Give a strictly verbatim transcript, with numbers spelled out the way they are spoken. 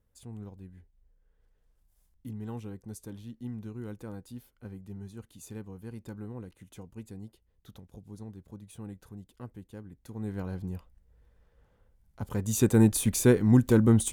de leur début. Il mélange avec nostalgie hymnes de rue alternatifs avec des mesures qui célèbrent véritablement la culture britannique tout en proposant des productions électroniques impeccables et tournées vers l'avenir. Après dix-sept années de succès, moult albums